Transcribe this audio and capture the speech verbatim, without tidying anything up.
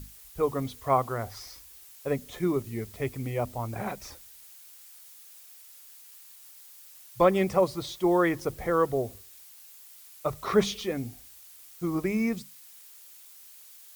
Pilgrim's Progress. I think two of you have taken me up on that. Bunyan tells the story, it's a parable of Christian who leaves